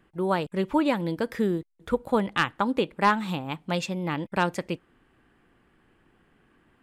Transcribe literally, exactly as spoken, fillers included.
ด้วยหรือพูดอย่างหนึ่งก็คือทุกคนอาจต้องติดร่างแหไม่เช่นนั้นเราจะติด